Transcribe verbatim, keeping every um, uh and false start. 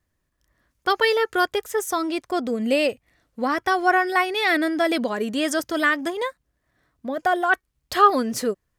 तपाईँलाई प्रत्यक्ष सङ्गीतको धुनले वातावरणलाई नै आनन्दले भरिदिए जस्तो लाग्दैन? म त लट्ठ हुन्छु।